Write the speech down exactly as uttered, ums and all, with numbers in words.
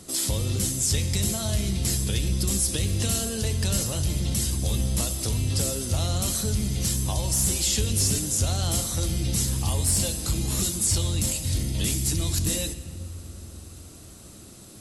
Vollen Säckenein bringt uns Bäcker Leckereien und packt unter Lachen aus die schönsten Sachen. Außer Kuchenzeug bringt noch der